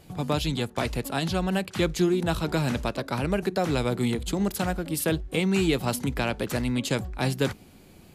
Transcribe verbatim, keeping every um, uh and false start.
Փաբաժին եւ պայթեց այն ժամանակ, երբ ժյուրիի նախագահը նպատակահարմար գտավ լավագույն երգչուհու մրցանակը կիսել Էմիի եւ Հասմիկ Կարապետյանի միջև։ Այս դեպքում